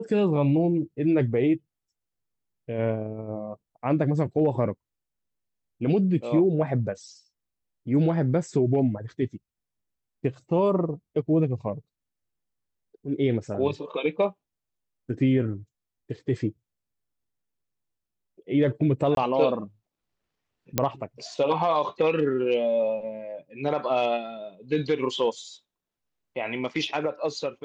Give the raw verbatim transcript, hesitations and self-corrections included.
كده صغنون انك بقيت آه عندك مثلا قوه خارقه لمده اه يوم واحد بس. يوم واحد بس وبوم هتختفي. تختار ايه قوتك الخارقه؟ تكون ايه مثلا؟ قوة خارقة. تطير، تختفي، ايدك تكون بتطلع أخت- نار، براحتك. الصراحة اختار آه، ان انا ابقى ضد الرصاص. يعني مفيش حاجة تأثر